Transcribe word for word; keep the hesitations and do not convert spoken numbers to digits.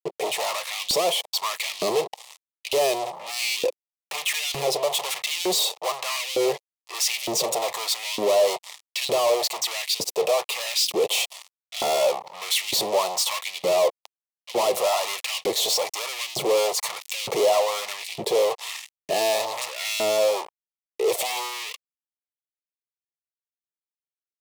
patreon.com slash smartcom. Again, the Patreon has a bunch of different tiers. One dollar is even something that goes a long way. Two dollars gets you access to the Darkcast, which uh, most recent one's talking about a wide variety of topics, just like the other ones were. It's kind of therapy hour and everything too. And uh, if you